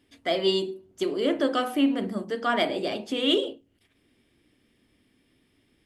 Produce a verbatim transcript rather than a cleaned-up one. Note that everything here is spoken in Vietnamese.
Tại vì chủ yếu tôi coi phim bình thường tôi coi là để giải trí.